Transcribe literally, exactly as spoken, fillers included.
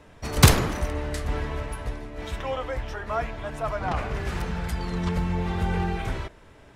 Scored a victory, mate. Let's have another.